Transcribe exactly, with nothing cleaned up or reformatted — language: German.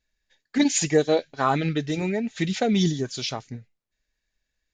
günstigere Rahmenbedingungen für die Familie zu schaffen.